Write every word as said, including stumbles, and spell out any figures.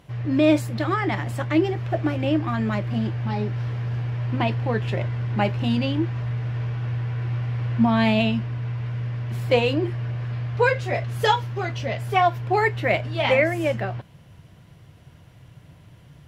Miss Donna. So I'm going to put my name on my paint, my, my portrait, my painting, my thing. Portrait, self-portrait. Self-portrait. Yes. There you go.